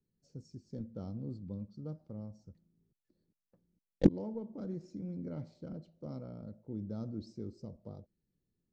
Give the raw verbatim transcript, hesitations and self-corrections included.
a se sentar nos bancos da praça. Logo aparecia um engraxate para cuidar dos seus sapatos.